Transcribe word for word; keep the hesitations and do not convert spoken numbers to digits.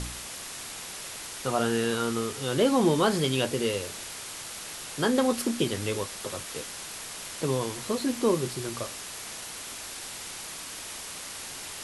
だからね、あの、いやレゴもマジで苦手で、何でも作っていいじゃん、レゴとかって。でも、そうすると別になんか、